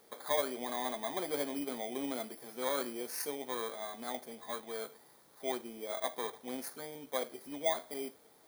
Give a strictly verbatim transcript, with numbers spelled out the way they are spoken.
color you want on them. I'm going to go ahead and leave them aluminum because there already is silver uh, mounting hardware for the uh, upper windscreen, but if you want a